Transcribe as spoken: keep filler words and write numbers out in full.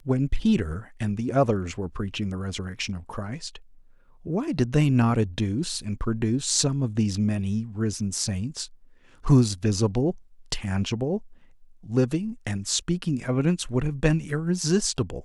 When Peter and the others were preaching the resurrection of Christ, why did they not adduce and produce some of these many risen saints whose visible, tangible, living, and speaking evidence would have been irresistible?